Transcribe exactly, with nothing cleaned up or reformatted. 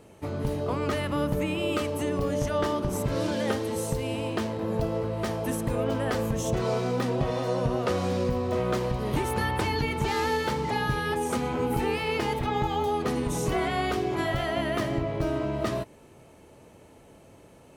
Om det var vi, du och jag, då skulle du se, du skulle förstå. Lyssna till ditt hjärta som vet vad du känner.